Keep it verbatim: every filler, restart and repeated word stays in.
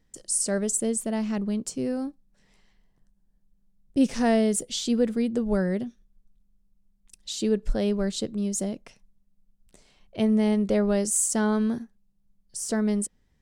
services that I had went to, because she would read the word, she would play worship music, and then there was some sermons